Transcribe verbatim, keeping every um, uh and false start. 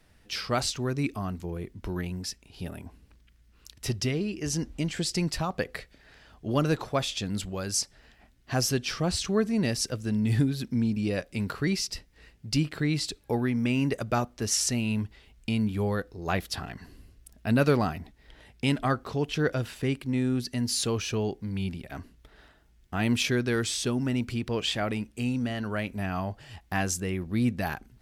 Trustworthy Envoy brings healing. Today is an interesting topic. One of the questions was, has the trustworthiness of the news media increased, decreased, or remained about the same in your lifetime? Another line, in our culture of fake news and social media. I am sure there are so many people shouting amen right now as they read that.